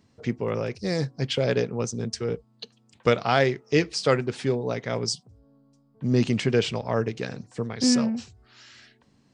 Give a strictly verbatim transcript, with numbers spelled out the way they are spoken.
People are like, eh, I tried it and wasn't into it. But I, it started to feel like I was making traditional art again for myself. Mm.